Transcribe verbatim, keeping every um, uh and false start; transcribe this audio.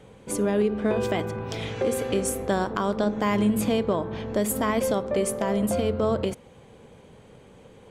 It's very perfect. This is the outdoor dining table. The size of this dining table is